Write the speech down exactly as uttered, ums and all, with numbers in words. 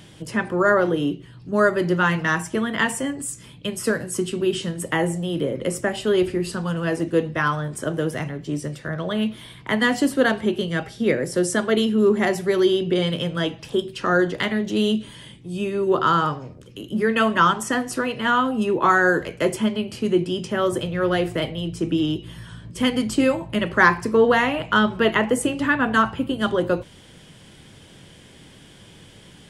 temporarily more of a divine masculine essence in certain situations as needed, especially if you're someone who has a good balance of those energies internally. And that's just what I'm picking up here. So somebody who has really been in like take charge energy, you, um, you're no nonsense right now. You are attending to the details in your life that need to be tended to in a practical way. Um, but at the same time, I'm not picking up like a